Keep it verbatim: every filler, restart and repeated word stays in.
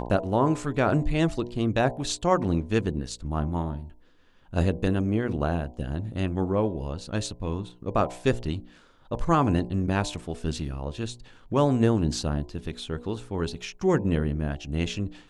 That long-forgotten pamphlet came back with startling vividness to my mind. I had been a mere lad then, and Moreau was, I suppose, about fifty, a prominent and masterful physiologist, well known in scientific circles for his extraordinary imagination